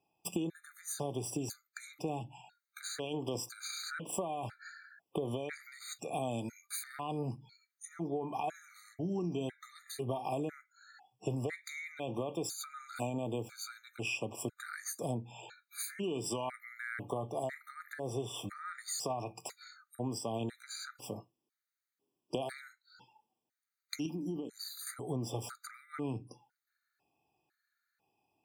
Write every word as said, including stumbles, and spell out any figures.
dass dieser denkt, dass Schöpfer der Welt ein Mann irgendwo im All ruhen, der über alle hinweg der Gott ist, einer der Geschöpfe ist, ein fürsorgender Gott, der sich sorgt um seine Geschöpfe, der gegenüber unser Vertrauen